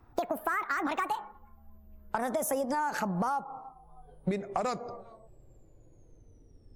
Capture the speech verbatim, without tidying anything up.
कि कुफ्फार आग भड़काते। हज़रत सैयदना खब्बाब बिन अरत